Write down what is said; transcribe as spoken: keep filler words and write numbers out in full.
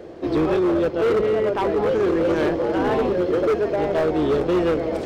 जिउँदै उयो त टाउको मात्रै हेर्दै